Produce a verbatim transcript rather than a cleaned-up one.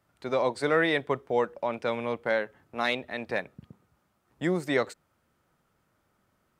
to the auxiliary input port on terminal pair nine and ten. Use the auxiliary